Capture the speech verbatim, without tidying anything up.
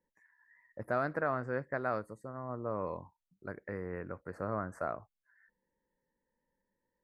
Estaba entre avanzado y escalado. Estos son los, la- eh, los pesos avanzados.